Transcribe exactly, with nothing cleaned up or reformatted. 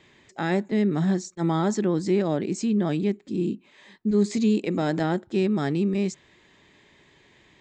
آیت میں محض نماز، روزے اور اسی نوعیت کی دوسری عبادات کے معنی میں